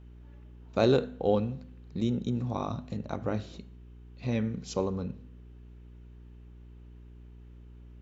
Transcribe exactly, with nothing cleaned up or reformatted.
Violet Oon, Linn in Hua and Abraham Solomon.